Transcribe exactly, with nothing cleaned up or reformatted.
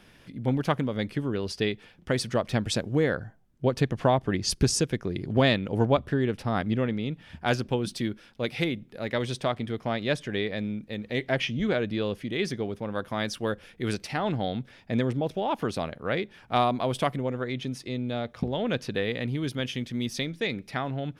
When we're talking about Vancouver real estate, price have dropped ten percent. Where? What type of property specifically? When? Over what period of time? You know what I mean? As opposed to like, hey, like I was just talking to a client yesterday, and and actually you had a deal a few days ago with one of our clients where it was a townhome and there was multiple offers on it, right? Um, I was talking to one of our agents in uh, Kelowna today, and he was mentioning to me same thing, townhome,